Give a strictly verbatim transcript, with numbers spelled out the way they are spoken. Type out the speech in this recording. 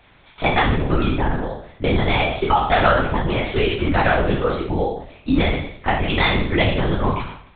세상 꿈이 있다고 내년에 십억 달러 이상의 수입 증가를 얻을 것이고, 이제는 가뜩이나 인플레이션으로